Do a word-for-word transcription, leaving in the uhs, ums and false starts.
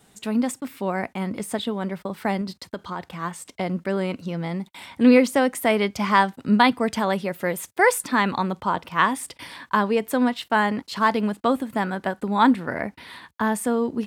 joined us before and is such a wonderful friend to the podcast and brilliant human. And we are so excited to have Mike Wartella here for his first time on the podcast. Uh, we had so much fun chatting with both of them about The Wanderer. Uh, so we